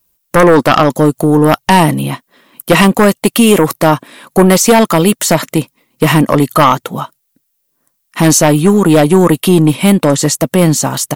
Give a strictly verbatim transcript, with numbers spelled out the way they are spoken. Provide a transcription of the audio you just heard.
Polulta alkoi kuulua ääniä, ja hän koetti kiiruhtaa, kunnes jalka lipsahti ja hän oli kaatua. Hän sai juuri ja juuri kiinni hentoisesta pensaasta,